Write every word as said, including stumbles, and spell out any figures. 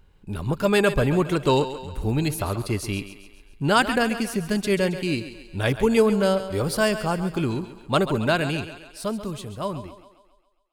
నమ్మకమైన పనిముట్లతో భూమిని సాగు చేసి, నాటడానికి సిద్ధం చేయడానికి నైపుణ్యం ఉన్న వ్యవసాయ కార్మికులు మనకు ఉన్నారని సంతోషంగా ఉంది.